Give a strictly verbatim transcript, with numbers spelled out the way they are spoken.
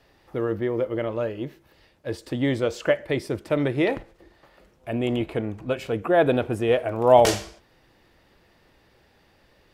The reveal that we're going to leave is to use a scrap piece of timber here, and then you can literally grab the nippers there and roll